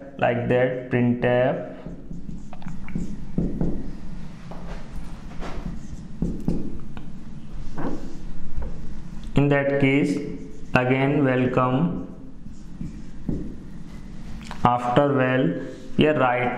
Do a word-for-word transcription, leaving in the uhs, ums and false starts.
like that, printf in that case again welcome. After well, here write